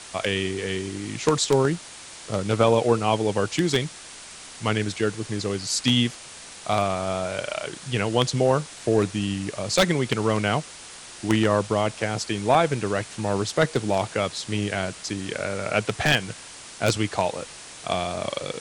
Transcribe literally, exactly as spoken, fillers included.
a, a short story, a novella or novel of our choosing. My name is Jared. With me as always is Steve. Uh, you know, once more for the uh, second week in a row now, we are broadcasting live and direct from our respective lockups. Me at the uh, at the pen, as we call it. Uh,